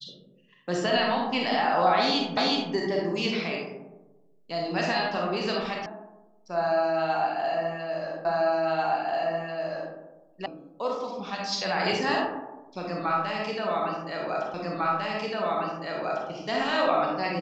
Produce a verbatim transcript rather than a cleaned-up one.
بس انا ممكن اعيد اعيد تدوير حاجه. يعني مثلا الترابيزه ما حد ف ف ارفف ما حدش كان عايزها، فجمعتها كده وعملت فجمعتها كده وعملت وقفلتها وعملتها